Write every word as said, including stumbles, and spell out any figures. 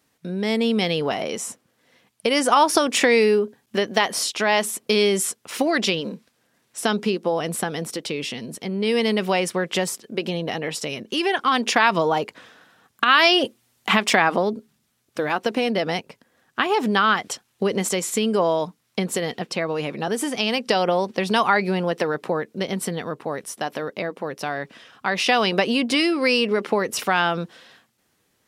many, many ways. It is also true that that stress is forging some people and some institutions in new and innovative ways we're just beginning to understand. Even on travel, like I have traveled throughout the pandemic. I have not witnessed a single incident of terrible behavior. Now, this is anecdotal. There's no arguing with the report, the incident reports that the airports are are showing. But you do read reports from